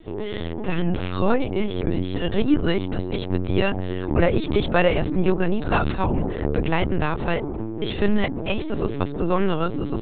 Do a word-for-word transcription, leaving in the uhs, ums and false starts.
dann freue ich mich riesig, dass ich mit dir oder ich dich bei der ersten Yoga Nidra Erfahrung begleiten darf, weil ich finde echt, das ist was Besonderes. Es ist